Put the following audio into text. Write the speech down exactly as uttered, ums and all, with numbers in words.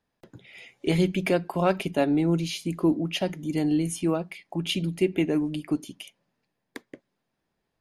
Errepikakorrak eta memoristiko hutsak diren lezioak gutxi dute pedagogikotik.